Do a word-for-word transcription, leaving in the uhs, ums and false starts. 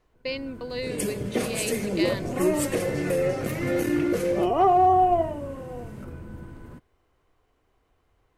Bin blue with G eight again. Oh.